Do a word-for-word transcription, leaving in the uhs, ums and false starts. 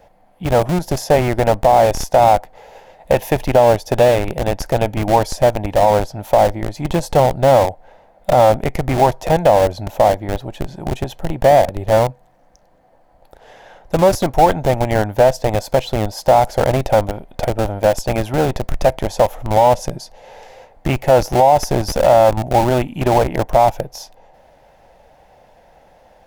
you know, who's to say you're going to buy a stock at fifty dollars today and it's going to be worth seventy dollars in five years? You just don't know. Um, it could be worth ten dollars in five years, which is which is pretty bad, you know. The most important thing when you're investing, especially in stocks or any type of type of investing, is really to protect yourself from losses, because losses um, will really eat away at your profits.